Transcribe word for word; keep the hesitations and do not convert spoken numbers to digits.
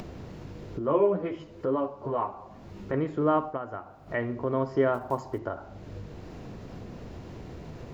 Lorong H Telok Kurau, Peninsula Plaza and Concordia Hospital.